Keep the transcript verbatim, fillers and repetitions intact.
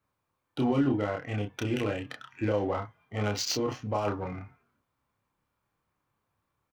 Tuvo lugar en el Clear Lake, Iowa, en el Surf Ballroom.